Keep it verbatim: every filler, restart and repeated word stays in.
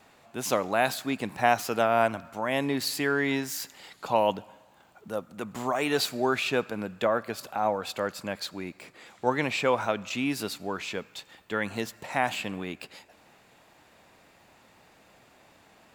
This is our last week in Pasadena, a brand new series called The, the Brightest Worship and the Darkest Hour starts next week. We're going to show how Jesus worshiped during his Passion Week.